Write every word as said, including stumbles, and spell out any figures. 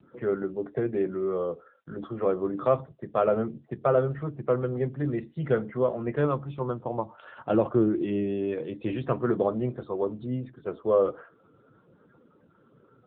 que le Boxed et le, euh, le truc genre Evolucraft, c'est pas la même, c'est pas la même chose, c'est pas le même gameplay, mais si quand même, tu vois, on est quand même un peu sur le même format. Alors que, et, et c'est juste un peu le branding, que ça soit One Piece, que ça soit